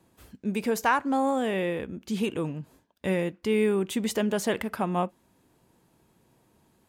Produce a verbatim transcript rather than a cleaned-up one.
Vi kan jo starte med øh, de helt unge. Øh, det er jo typisk dem, der selv kan komme op